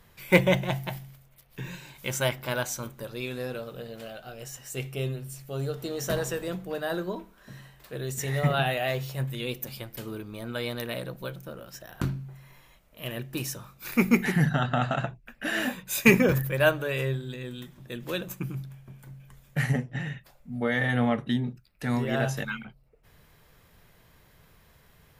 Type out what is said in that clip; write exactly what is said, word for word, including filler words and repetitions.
Esas escalas son terribles, bro, a veces. Si es que podía optimizar ese tiempo en algo, pero si no, hay, hay gente, yo he visto gente durmiendo ahí en el aeropuerto, bro, o sea, en el piso. Sí, esperando el, el, el vuelo. Bueno, Martín, tengo que ir a Ya, cenar.